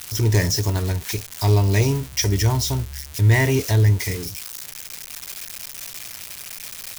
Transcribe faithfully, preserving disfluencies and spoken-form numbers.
statunitense con Alan, K- Alan Lane, Chubby Johnson e Mary Ellen Kay.